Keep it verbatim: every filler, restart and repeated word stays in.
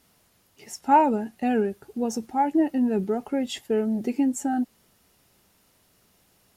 His father, Eric, was a partner in the brokerage firm Dickinson.